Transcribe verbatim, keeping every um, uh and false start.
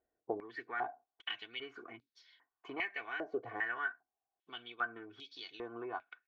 ผมรู้สึกว่าอาจจะไม่ได้สวย ทีเนี้ยแต่ว่าสุดท้ายแล้วอะมันมีวันหนึ่งที่เขียนเรื่องเลือก